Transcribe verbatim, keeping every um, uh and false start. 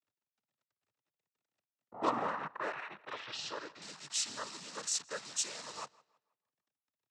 Professore di fisica all'Università di Genova.